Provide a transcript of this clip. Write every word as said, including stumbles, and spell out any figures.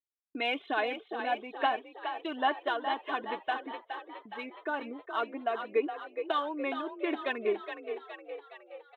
ਮੈਂ ਸ਼ਾਇਦ ਉਹਨਾਂ ਦੇ ਘਰ ਚੁੱਲ੍ਹਾ ਚੱਲਦਾ ਛੱਡ ਦਿੱਤਾ ਸੀ। ਜਿਸ ਘਰ ਨੂੰ ਅੱਗ ਲੱਗ ਗਈ ਤਾਂ ਉਹ ਮੈਨੂੰ ਝਿੜਕਣਗੇ।